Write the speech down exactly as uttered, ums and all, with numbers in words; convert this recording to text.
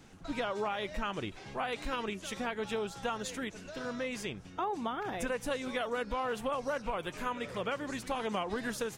We got Riot Comedy. Riot Comedy, Chicago Joe's down the street. They're amazing. Oh, my. Did I tell you we got Red Bar as well? Red Bar, the comedy club. Everybody's talking about. Reader says